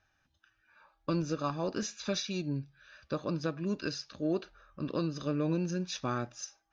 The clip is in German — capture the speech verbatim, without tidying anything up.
Unsere Haut ist verschieden, doch unser Blut ist rot und unsere Lungen sind schwarz.